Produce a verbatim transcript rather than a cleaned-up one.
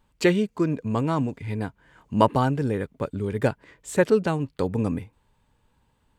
ꯆꯍꯤ ꯀꯨꯟ ꯃꯉꯥꯃꯨꯛ ꯍꯦꯟꯅ ꯃꯄꯥꯟꯗ ꯂꯩꯔꯛꯄ ꯂꯣꯏꯔꯒ ꯁꯦꯇꯜ ꯗꯥꯎꯟ ꯇꯧꯕ ꯉꯝꯃꯦ꯫